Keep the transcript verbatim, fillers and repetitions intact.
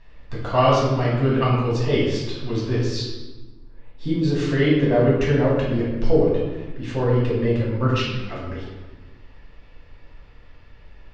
The cause of my good uncle's haste was this: he was afraid that I would turn out to be a poet before he could make a merchant of me.